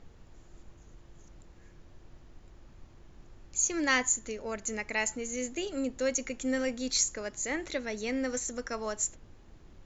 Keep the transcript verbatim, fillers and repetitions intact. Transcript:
семнадцатый ордена красной звезды методика кинологического центра военного собаководства